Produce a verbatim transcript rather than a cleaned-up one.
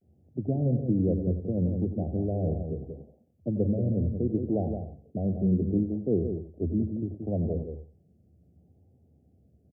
The guarantee of the sin would not allow this, and the man in faded black, mounting the brief first, produced his splendor.